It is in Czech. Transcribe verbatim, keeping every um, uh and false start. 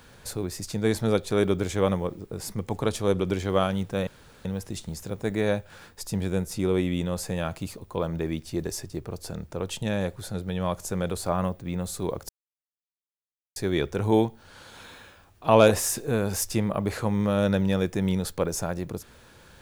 Souvisí s tím, že jsme začali dodržovat, nebo jsme pokračovali v dodržování té investiční strategie s tím, že ten cílový výnos je nějakých kolem devět až deset procent ročně. Jak už jsem zmiňoval, chceme dosáhnout výnosu akciového trhu, ale s, s tím, abychom neměli ty minus padesát procent